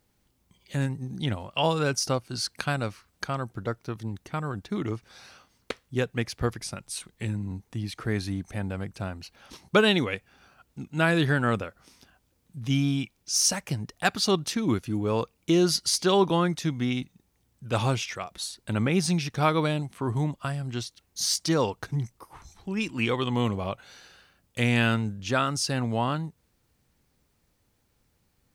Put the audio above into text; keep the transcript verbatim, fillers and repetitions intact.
And, you know, all of that stuff is kind of counterproductive and counterintuitive, yet makes perfect sense in these crazy pandemic times. But anyway, neither here nor there. The second, episode two, if you will, is still going to be the Hush Drops, an amazing Chicago band for whom I am just still completely over the moon about. And John San Juan,